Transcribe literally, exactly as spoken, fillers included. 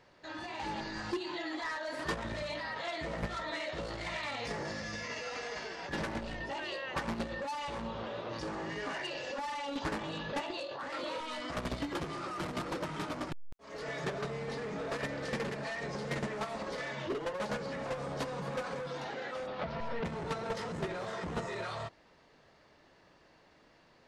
Keep them dollars coming and don't make me change. Bang it, bang, bang it, bang, bang it, bang.